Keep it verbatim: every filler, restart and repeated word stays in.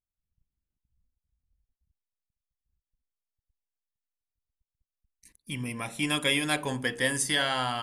Y me imagino que hay una competencia